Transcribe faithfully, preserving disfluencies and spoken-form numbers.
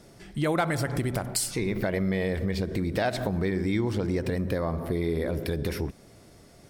Hi haurà més activitats? Sí, farem més, més activitats. Com bé dius, el dia trenta vam fer el tret de sortida